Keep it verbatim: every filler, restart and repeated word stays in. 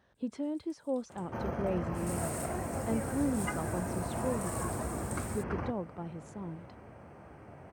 He turned his horse out to graze in the meadow, and threw himself on some straw he picked up, with the dog by his side.